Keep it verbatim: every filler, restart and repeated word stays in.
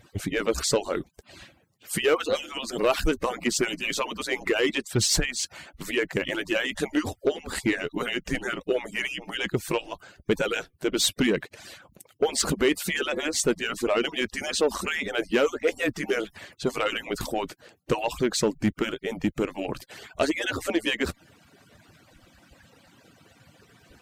en vir ewig sal hou. Vir jou as ouers wil ons regtig dankie sê dat jy saam met ons engage het vir ses weke en dat jy genoeg omgee oor jou tiener om hierdie moeilike vrae met hulle te bespreek. Ons gebed vir julle is dat jou verhouding met jou tiener sal groei en dat jou en jou tiener se verhouding met God daagliks sal dieper en dieper word. As ek enige van die weke